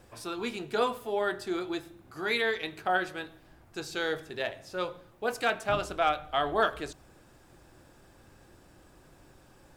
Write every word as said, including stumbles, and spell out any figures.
so that we can go forward to it with greater encouragement to serve today. So what's God tell us about our work? Is